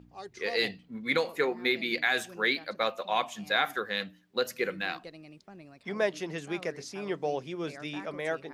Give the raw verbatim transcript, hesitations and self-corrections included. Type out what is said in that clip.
it, we don't feel maybe as great about the options after him. Let's get him now. You mentioned his week at the Senior Bowl. He was the American